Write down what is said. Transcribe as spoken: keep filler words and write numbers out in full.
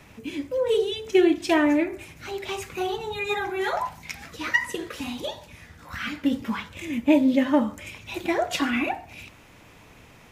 What are you doing, Charm? Are you guys playing in your little room? Yes, you play? Oh, hi, big boy. Hello. Hello, Charm.